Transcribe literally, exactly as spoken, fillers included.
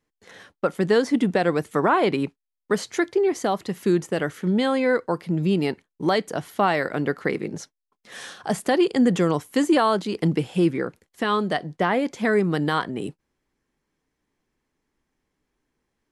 But for those who do better with variety, restricting yourself to foods that are familiar or convenient lights a fire under cravings. A study in the journal Physiology and Behavior found that dietary monotony